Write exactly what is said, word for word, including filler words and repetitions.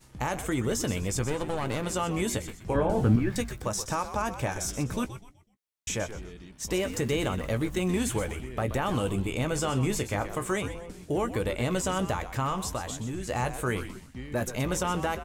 Ad-free listening is available on Amazon Music for all the music plus top podcasts, including Stay up to date on everything newsworthy by downloading the Amazon Music app for free, or go to amazon dot com slash news ad free. That's amazon dot com